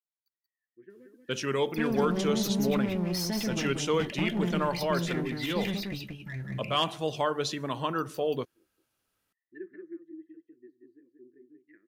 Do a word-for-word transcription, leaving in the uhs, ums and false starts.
That you would open your word to us this morning, that you would sow it deep within our hearts, and it would yield a bountiful harvest, even a hundredfold.